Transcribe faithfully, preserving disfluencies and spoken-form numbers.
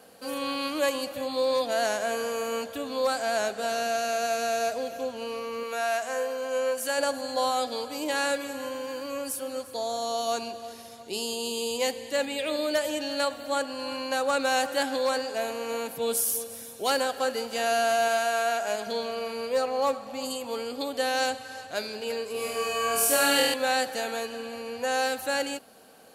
سميتموها أنتم وآباؤكم ما أنزل الله بها من سلطان إن يتبعون إلا الظن وما تهوى الأنفس ولقد جاءهم من ربهم الهدى أم للإنسان ما تمنى فلله